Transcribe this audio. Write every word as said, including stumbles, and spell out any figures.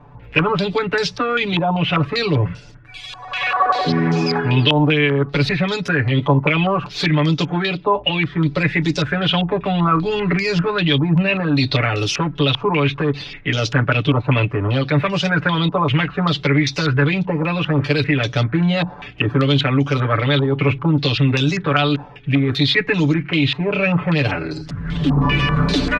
Tenemos en cuenta esto y miramos al cielo, donde precisamente encontramos firmamento cubierto, hoy sin precipitaciones, aunque con algún riesgo de llovizna en el litoral. Sopla suroeste y las temperaturas se mantienen. Alcanzamos en este momento las máximas previstas de veinte grados en Jerez y la Campiña, diecinueve en Sanlúcar de Barrameda y otros puntos del litoral, diecisiete en Ubrique y Sierra en general.